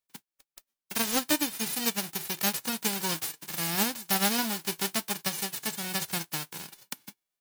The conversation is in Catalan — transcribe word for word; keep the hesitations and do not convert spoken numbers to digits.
Resulta difícil identificar els continguts reals davant la multitud d'aportacions que són descartables.